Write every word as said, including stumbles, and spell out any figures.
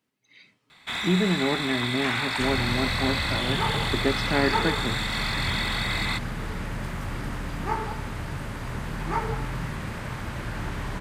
Even an ordinary man has more than one horsepower, but gets tired quickly.